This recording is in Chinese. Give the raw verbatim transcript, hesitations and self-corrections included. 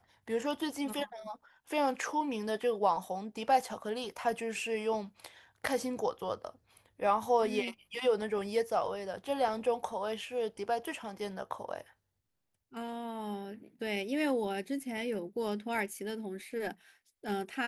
比如说最近非常非常出名的这个网红迪拜巧克力，它就是用开心果做的，然后也嗯也有那种椰枣味的，这两种口味是迪拜最常见的口味。哦，对，因为我之前有过土耳其的同事，嗯、他